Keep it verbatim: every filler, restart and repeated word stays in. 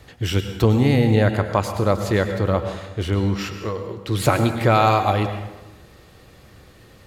Že to nie je nejaká pastorácia, ktorá že už tu zaniká aj